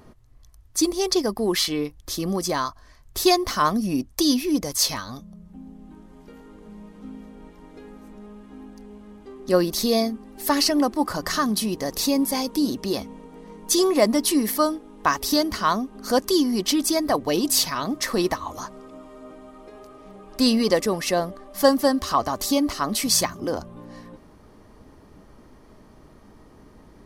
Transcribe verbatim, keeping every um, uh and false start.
今天这个故事题目叫《天堂与地狱的墙》。有一天，发生了不可抗拒的天灾地变，惊人的飓风把天堂和地狱之间的围墙吹倒了。地狱的众生纷纷跑到天堂去享乐，